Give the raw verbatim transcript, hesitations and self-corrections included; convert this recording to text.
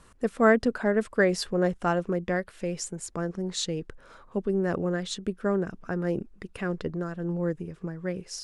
Therefore I took heart of grace when I thought of my dark face and spindling shape, hoping that when I should be grown up I might be counted not unworthy of my race.